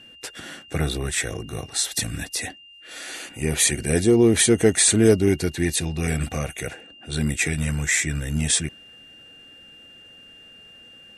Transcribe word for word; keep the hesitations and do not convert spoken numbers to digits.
— прозвучал голос в темноте. «Я всегда делаю все как следует», — ответил Дуэйн Паркер. Замечание мужчины не слишком...